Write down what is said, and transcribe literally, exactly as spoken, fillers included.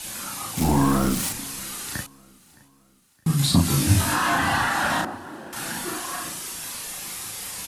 or uh, something.